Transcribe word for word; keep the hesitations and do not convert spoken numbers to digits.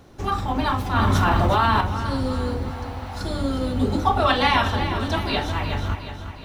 ว่าเขาไม่รับฟังค่ะแต่ว่าคือคือหนูเพิ่งเข้าไปวันแรกค่ะหนูไม่รู้จะคุยกับใครอะค่ะ